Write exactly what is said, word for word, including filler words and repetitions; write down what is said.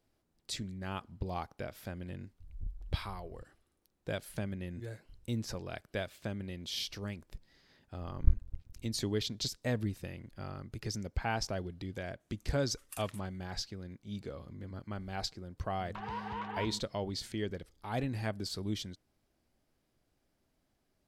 to not block that feminine power, that feminine yeah. intellect, that feminine strength, um, intuition, just everything. Um, because in the past I would do that because of my masculine ego. I mean, my, my masculine pride. I used to always fear that if I didn't have the solutions,